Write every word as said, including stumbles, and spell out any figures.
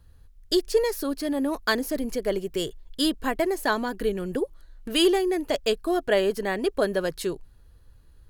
ఇచ్చిన సూచనను అనుసరించగలిగితే ఈ పఠన సామగ్రి నుండు వీలైనంత ఎక్కువ ప్రయోజనాన్ని పొందవచ్చు.